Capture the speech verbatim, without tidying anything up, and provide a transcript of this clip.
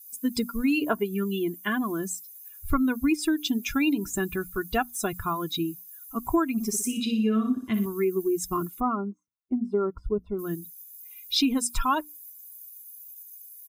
the degree of a Jungian analyst from the Research and Training Center for Depth Psychology, according to C G Jung and Marie-Louise von Franz in Zurich, Switzerland. She has taught